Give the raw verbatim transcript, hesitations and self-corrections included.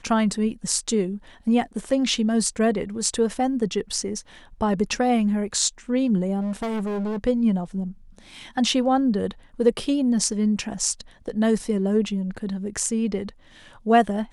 trying to eat the stew, and yet the thing she most dreaded was to offend the gypsies by betraying her extremely unfavourable opinion of them. And she wondered, with a keenness of interest that no theologian could have exceeded, whether,